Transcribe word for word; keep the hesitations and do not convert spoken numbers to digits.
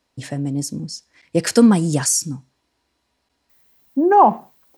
feminismus? Jak v tom mají jasno? No,